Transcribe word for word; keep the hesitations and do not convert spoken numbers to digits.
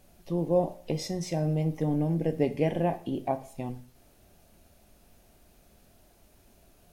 Tuvo esencialmente un nombre de guerra y acción.